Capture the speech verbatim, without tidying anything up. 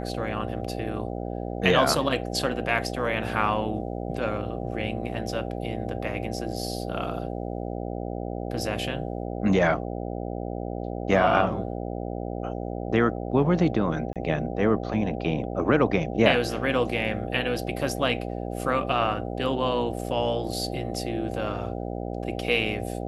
backstory on him too, and yeah. also like sort of the backstory on how the ring ends up in the Baggins's uh, possession. Yeah, yeah. Um, um, they were. What were they doing again? They were playing a game, a riddle game. Yeah, yeah it was the riddle game, and it was because like Fro- uh, Bilbo falls into the the cave